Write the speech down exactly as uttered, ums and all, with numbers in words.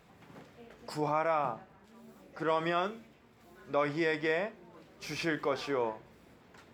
구하라. 그러면 너희에게 주실 것이요